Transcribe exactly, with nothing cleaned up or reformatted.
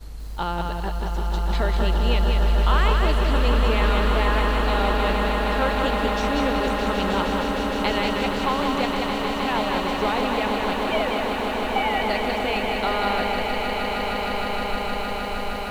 uh, uh, Hurricane Ian. I was coming down that uh, when Hurricane Katrina was coming up, and I kept calling down to the hotel. I was driving down with my kids, and I kept saying, uh,